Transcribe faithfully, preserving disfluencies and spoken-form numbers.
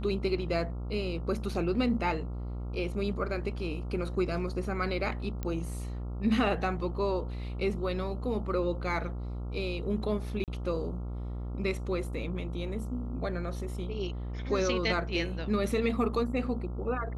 tu integridad, eh, pues tu salud mental. Es muy importante que, que nos cuidamos de esa manera y pues nada, tampoco es bueno como provocar eh, un conflicto después de, ¿me entiendes? Bueno, no sé si Sí, puedo sí te darte, entiendo. no es el mejor consejo que puedo dar,